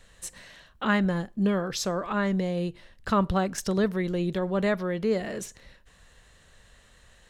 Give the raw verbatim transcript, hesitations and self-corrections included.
I'm a nurse or I'm a complex delivery lead or whatever it is.